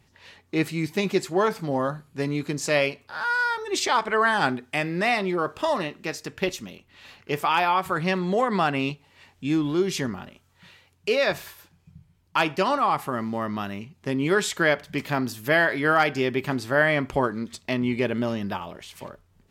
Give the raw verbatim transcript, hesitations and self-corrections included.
If you think it's worth more, then you can say, ah, I'm going to shop it around. And then your opponent gets to pitch me. If I offer him more money, you lose your money. If I don't offer him more money, then your script becomes very, your idea becomes very important and you get a million dollars for it.